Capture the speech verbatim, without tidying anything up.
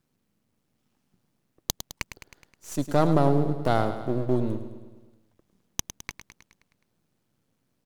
Sikambau ta bumbunu.